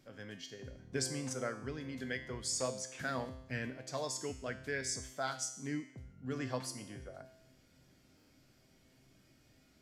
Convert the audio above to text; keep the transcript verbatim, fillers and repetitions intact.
of image data. This means that I really need to make those subs count, and a telescope like this, a fast Newt, really helps me do that.